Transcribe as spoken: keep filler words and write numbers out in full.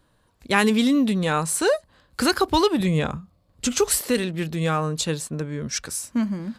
Yani Will'in dünyası kıza kapalı bir dünya. Çünkü çok steril bir dünyanın içerisinde büyümüş kız. Hı hı.